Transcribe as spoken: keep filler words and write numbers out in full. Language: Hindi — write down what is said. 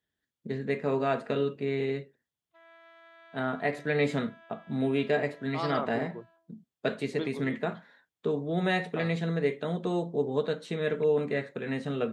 जैसे देखा होगा आजकल के अ, एक्सप्लेनेशन अ, मूवी का हाँ, एक्सप्लेनेशन हाँ, आता है बिल्कुल। पच्चीस से तीस बिल्कुल, मिनट का, बिल्कुल। तो वो मैं हाँ। एक्सप्लेनेशन में देखता हूँ, तो वो बहुत अच्छी मेरे को उनकी एक्सप्लेनेशन लग